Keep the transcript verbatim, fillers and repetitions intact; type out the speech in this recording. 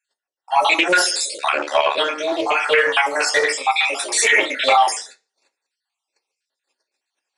minus one thousand two hundred minus six minus six